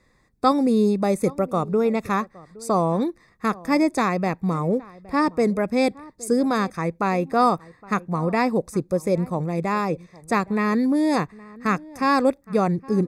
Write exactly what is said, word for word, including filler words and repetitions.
ต้องมีใบเสร็จประกอบด้วยนะคะสองหักค่าใช้จ่ายแบบเหมาถ้าเป็นประเภทซื้อมาขายไปก็หักเหมาได้ หกสิบเปอร์เซ็นต์ ของรายได้จากนั้นเมื่อหักค่าลดหย่อน